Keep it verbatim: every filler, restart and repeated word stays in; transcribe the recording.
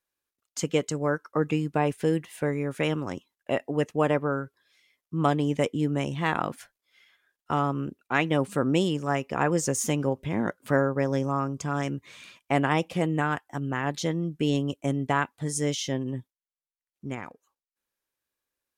to get to work, or do you buy food for your family uh, with whatever money that you may have? Um, I know for me, like I was a single parent for a really long time, and I cannot imagine being in that position now.